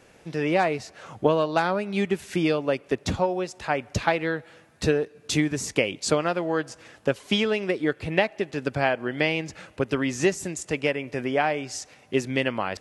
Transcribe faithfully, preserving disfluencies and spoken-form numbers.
into the ice while allowing you to feel like the toe is tied tighter to, to the skate. So in other words, the feeling that you're connected to the pad remains, but the resistance to getting to the ice is minimized.